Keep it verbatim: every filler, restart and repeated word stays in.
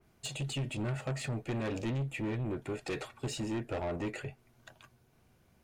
Les constitutifs d'une infraction pénale délictuelle ne peuvent être précisés par un décret.